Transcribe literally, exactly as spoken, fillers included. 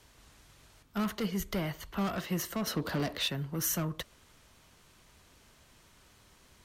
After his death, part of his fossil collection was sold to